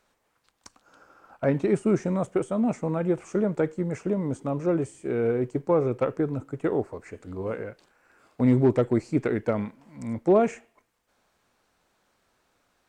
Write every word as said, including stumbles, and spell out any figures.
А интересующий нас персонаж, он одет в шлем, такими шлемами снабжались экипажи торпедных катеров, вообще-то говоря. У них был такой хитрый там плащ,